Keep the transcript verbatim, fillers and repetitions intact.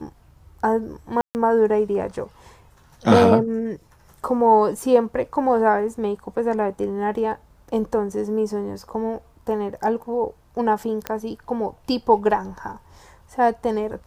más madura, diría yo. Eh, como siempre, como sabes, me dedico pues a la veterinaria, entonces mi sueño es como tener algo, una finca así como tipo granja, o sea, tener